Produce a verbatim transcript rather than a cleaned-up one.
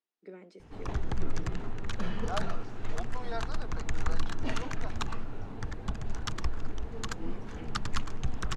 güvencesi yok. Yani olduğu yerde de pek güvencesi yok da.